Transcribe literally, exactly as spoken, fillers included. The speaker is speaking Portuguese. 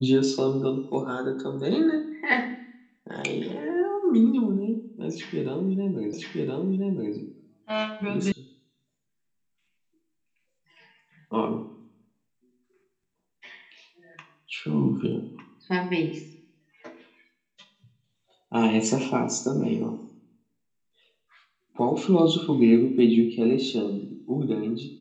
dia some dando porrada também, né? Aí é o mínimo, né? Nós esperamos, né, Brasil? Esperamos, né, Brasil? Meu Deus. Ó. Deixa eu ver. Sua vez. Ah, essa é fácil também, ó. Qual filósofo grego pediu que Alexandre, o Grande,